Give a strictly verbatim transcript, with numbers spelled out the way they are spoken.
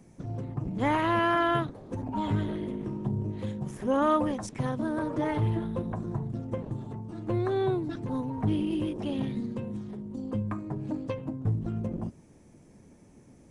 Now, now, throw its cover down. Mm, won't begin.